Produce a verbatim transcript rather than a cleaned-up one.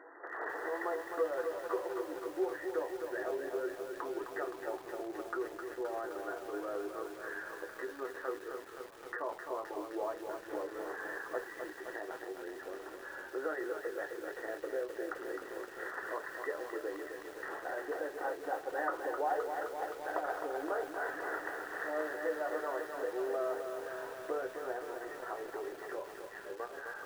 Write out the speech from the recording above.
Bird